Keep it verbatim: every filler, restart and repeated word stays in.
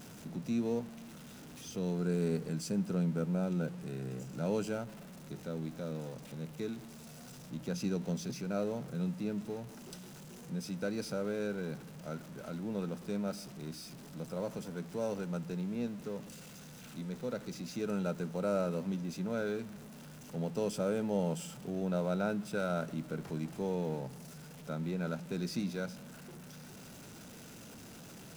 Ejecutivo sobre el centro invernal eh, La Olla, que está ubicado en Esquel y que ha sido concesionado en un tiempo. Necesitaría saber eh, al, algunos de los temas, es los trabajos efectuados de mantenimiento y mejoras que se hicieron en la temporada dos mil diecinueve. Como todos sabemos, hubo una avalancha y perjudicó también a las telesillas.